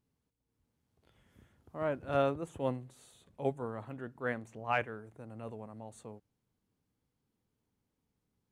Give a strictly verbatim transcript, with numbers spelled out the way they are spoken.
All right, uh, this one's over one hundred grams lighter than another one I'm also